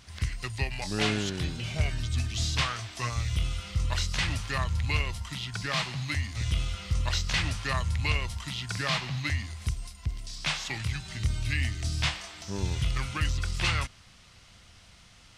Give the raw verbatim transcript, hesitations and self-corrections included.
And though my Man. old school homies do the same thing, I still got love cause you gotta live. I still got love cause you gotta live. So you can give. Hmm. And raise a family.